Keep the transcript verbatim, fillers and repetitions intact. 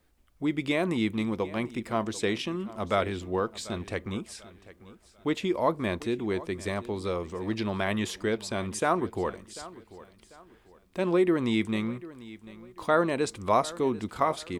We began the evening with a lengthy conversation about his works and techniques, which he augmented with examples of original manuscripts and sound recordings. Then later in the evening, clarinetist Vasco Dukovsky